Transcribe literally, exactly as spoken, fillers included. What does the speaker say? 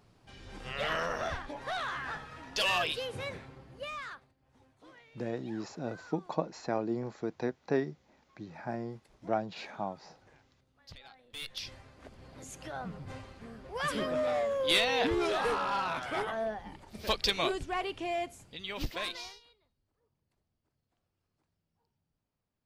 Die! There is a food court selling frittata behind Branch's house. Take that, bitch! Scum! Yeah! Fucked him up! Who's ready, kids? In your face!